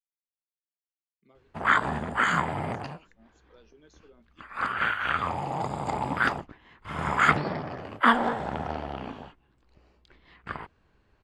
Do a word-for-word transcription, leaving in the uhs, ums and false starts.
Marie France, à la jeunesse olympique.